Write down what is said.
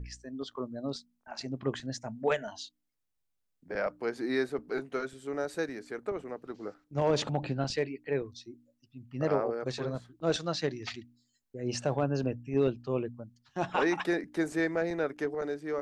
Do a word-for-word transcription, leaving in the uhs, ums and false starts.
que estén los colombianos haciendo producciones tan buenas. Vea, pues, y eso, entonces es una serie, ¿cierto? ¿O es una película? No, es como que una serie, creo, sí. El Pimpinero, ah, vea, puede ser pues. una, no, es una serie, sí. Y ahí está Juanes metido del todo, le cuento. Oye, ¿quién, quién se iba a imaginar que Juanes iba